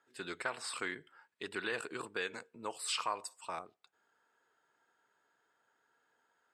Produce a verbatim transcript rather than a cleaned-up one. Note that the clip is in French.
de Karlsruhe et de l'aire urbaine Nordschwarzwald.